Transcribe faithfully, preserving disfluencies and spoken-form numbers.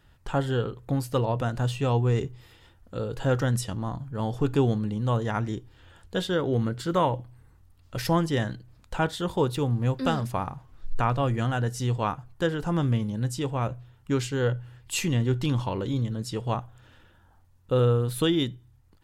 他是公司的老板，他需要为呃他要赚钱嘛，然后会给我们领导的压力。但是我们知道双减他之后就没有办法达到原来的计划、嗯、但是他们每年的计划又是去年就定好了一年的计划，呃，所以